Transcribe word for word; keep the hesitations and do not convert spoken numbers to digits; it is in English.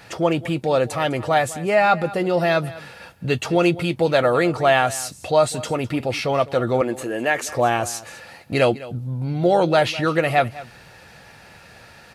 twenty people at a time in class. Yeah, but then you'll have the twenty people that are in class plus the twenty people showing up that are going into the next class. You know, more or less you're going to have